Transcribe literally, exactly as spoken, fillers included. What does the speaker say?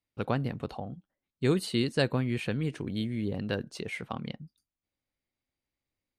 的观点不同，尤其在关于神秘主义预言的解释方面。